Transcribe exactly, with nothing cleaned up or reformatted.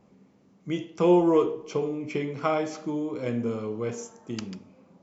Minto Road Chung Cheng High School and The Westin